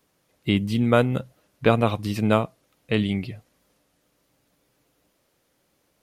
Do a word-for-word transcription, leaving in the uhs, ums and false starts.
Et d'Hinman Bernhardina Helling.